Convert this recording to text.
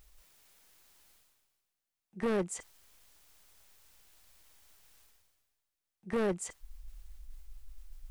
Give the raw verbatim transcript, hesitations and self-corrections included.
goods, goods.